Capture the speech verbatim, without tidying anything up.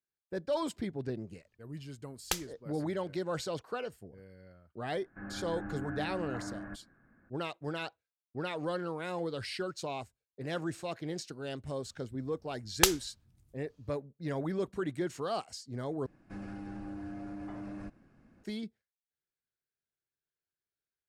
that those people didn't get. That we just don't see as well, we don't yet. give ourselves credit for. Yeah. Right? So, because we're down on ourselves. We're not, we're not, we're not running around with our shirts off in every fucking Instagram post because we look like Zeus. And it, but, you know, we look pretty good for us. You know, we're the